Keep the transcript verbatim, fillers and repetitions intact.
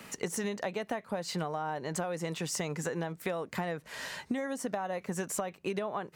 It's an, I get that question a lot, and it's always interesting because, and I feel kind of nervous about it because it's like you don't want